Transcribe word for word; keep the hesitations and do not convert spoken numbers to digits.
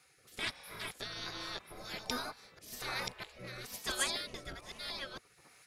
Water, sun, soil and the